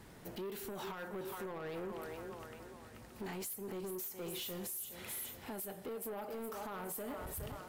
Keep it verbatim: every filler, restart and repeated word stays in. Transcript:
The beautiful hardwood flooring, nice and big and spacious, has a big walk-in closet